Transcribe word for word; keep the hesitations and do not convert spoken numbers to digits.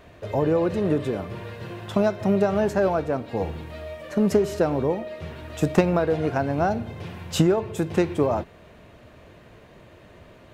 어려워진 요즘 청약 통장을 사용하지 않고 틈새 시장으로 주택 마련이 가능한 지역주택조합.